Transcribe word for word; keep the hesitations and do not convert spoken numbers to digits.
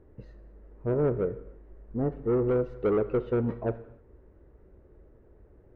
However, math reveals the location of